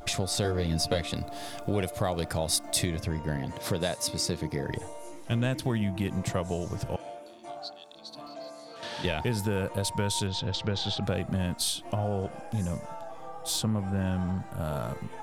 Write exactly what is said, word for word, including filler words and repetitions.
actual survey inspection would have probably cost two to three grand for that specific area. And that's where you get in trouble with all yeah is the asbestos asbestos abatements, all, you know, some of them uh